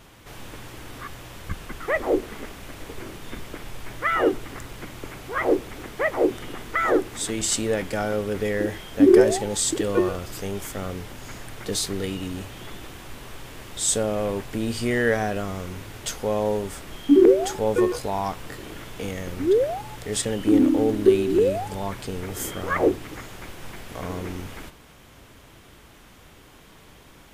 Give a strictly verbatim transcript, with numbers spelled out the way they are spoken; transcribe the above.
So you see that guy over there? That guy's gonna steal a thing from this lady. So be here at um twelve o'clock, and there's gonna be an old lady walking from um